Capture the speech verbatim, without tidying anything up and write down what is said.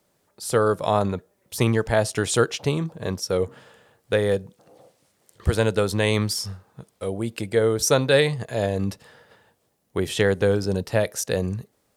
serve on the senior pastor search team, and so they had presented those names a week ago Sunday, and we've shared those in a text, and